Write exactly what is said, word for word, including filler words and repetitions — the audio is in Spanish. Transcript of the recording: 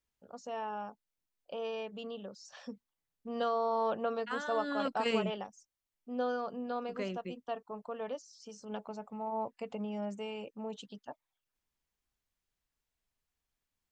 o sea, eh, vinilos. No, no me gusta o Ah, acua- ok, acuarelas. No, no me ok, gusta ok. pintar con colores, sí es una cosa como que he tenido desde muy chiquita.